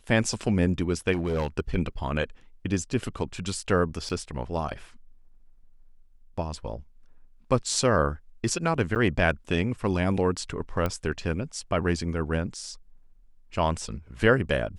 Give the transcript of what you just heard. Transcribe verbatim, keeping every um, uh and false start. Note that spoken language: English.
Fanciful men do as they will, depend upon it. It is difficult to disturb the system of life. Boswell. But, sir, is it not a very bad thing for landlords to oppress their tenants by raising their rents? Johnson. Very bad.